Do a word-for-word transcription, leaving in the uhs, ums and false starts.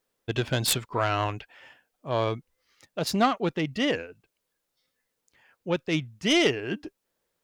the defensive ground. Uh, that's not what they did. What they did